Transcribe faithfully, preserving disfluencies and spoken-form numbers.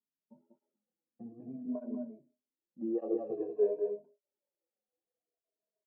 and we need money. The other citizen